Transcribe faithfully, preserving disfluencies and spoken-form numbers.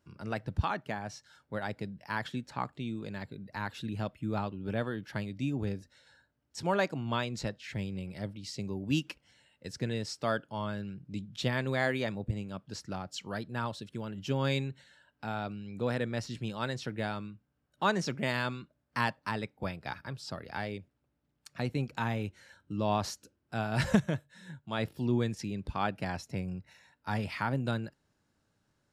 Unlike the podcast, where I could actually talk to you and I could actually help you out with whatever you're trying to deal with, it's more like a mindset training every single week. It's going to start on the January. I'm opening up the slots right now. So if you want to join, um, go ahead and message me on Instagram, on Instagram at Alec Cuenca. I'm sorry. I, I think I lost uh, my fluency in podcasting. I haven't done